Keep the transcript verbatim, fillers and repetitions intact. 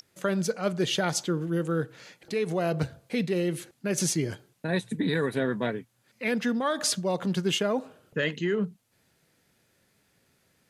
Friends of the Shasta River, Dave Webb. Hey, Dave. Nice to see you. Nice to be here with everybody. Andrew Marks, welcome to the show. Thank you.